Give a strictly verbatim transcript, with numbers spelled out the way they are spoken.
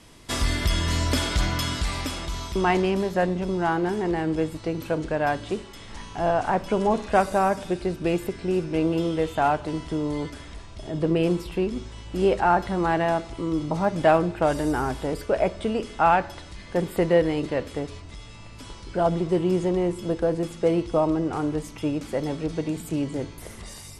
My name is Anjum Rana and I am visiting from Karachi. Uh, I promote truck art, which is basically bringing this art into the mainstream. ये art हमारा बहुत down trodden art है, इसको actually art consider नहीं करते. Probably the reason is because it's very common on the streets and everybody sees it.